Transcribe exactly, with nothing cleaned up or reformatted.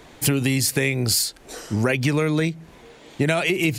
through these things regularly. You know, if